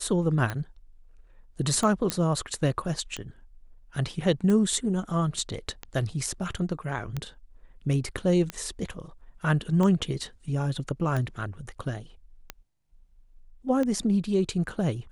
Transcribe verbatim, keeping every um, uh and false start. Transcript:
saw the man, the disciples asked their question, and he had no sooner answered it than he spat on the ground, made clay of the spittle, and anointed the eyes of the blind man with the clay. Why this mediating clay